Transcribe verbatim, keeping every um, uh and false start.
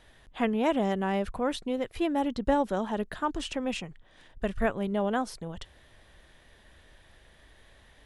Henrietta and I, of course, knew that Fiametta de Belleville had accomplished her mission, but apparently no one else knew it.